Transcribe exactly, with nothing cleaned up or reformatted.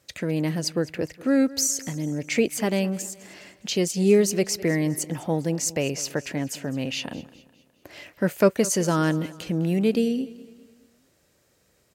Karina has worked with groups and in retreat settings. She has years of experience in holding space for transformation. Her focus is on community,